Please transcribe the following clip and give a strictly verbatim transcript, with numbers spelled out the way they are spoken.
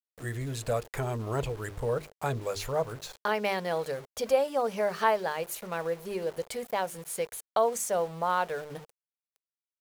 Reviews dot com Rental Report. I'm Les Roberts. I'm Ann Elder. Today you'll hear highlights from our review of the two thousand six Oh So Modern